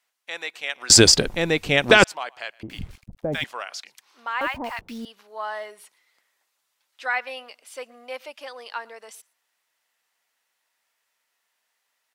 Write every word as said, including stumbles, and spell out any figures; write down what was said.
and they can't resist it. And they can't. That's my pet peeve. Thank, Thank you for asking. My pet peeve was driving significantly under the